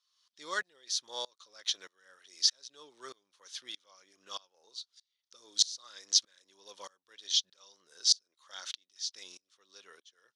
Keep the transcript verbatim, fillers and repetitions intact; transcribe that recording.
The ordinary small collection of rarities has no room for three-volume novels, those signs manual of our British dullness and crafty disdain for literature.